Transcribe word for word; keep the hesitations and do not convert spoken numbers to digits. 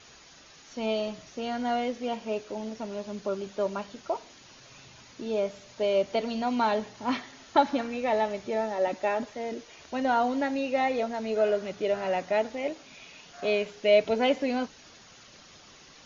Sí, sí, una vez viajé con unos amigos a un pueblito mágico y este terminó mal. A mi amiga la metieron a la cárcel. Bueno, a una amiga y a un amigo los metieron a la cárcel. Este, pues ahí estuvimos